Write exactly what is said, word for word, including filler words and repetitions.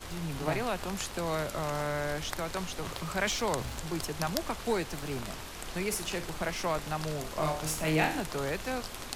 Извини, Да. говорила о том, что, э, что о том, что хорошо быть одному какое-то время, но если человеку хорошо одному э, постоянно, то это